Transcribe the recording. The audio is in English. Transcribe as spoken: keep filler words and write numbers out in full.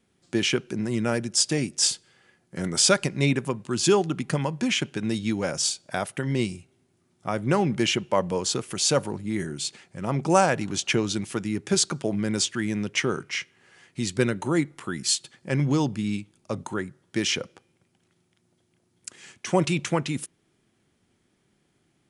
bishop in the United States, and the second native of Brazil to become a bishop in the U S after me. I've known Bishop Barbosa for several years, and I'm glad he was chosen for the Episcopal ministry in the church. He's been a great priest and will be a great bishop. twenty twenty